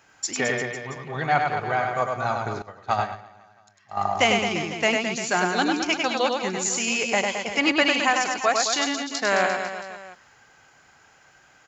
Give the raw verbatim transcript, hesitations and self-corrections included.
Okay, we're going to have to wrap up now because of our time. Um, Thank you. Thank you, son. Let me take a look and see if anybody has a question to